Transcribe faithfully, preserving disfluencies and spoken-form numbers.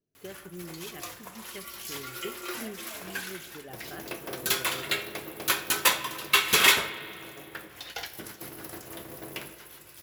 terminer la publication définitive de la pâte.